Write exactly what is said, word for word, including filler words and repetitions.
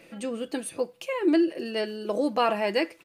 تجوزوا تمسحوا كامل الغبار هذاك